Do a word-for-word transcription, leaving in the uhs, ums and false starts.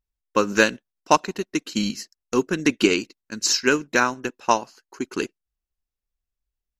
but then pocketed the keys, opened the gate, and strode down the path quickly.